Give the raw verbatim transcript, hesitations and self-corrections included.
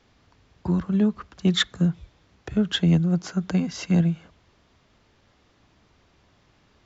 королек птичка певчая двадцатая серия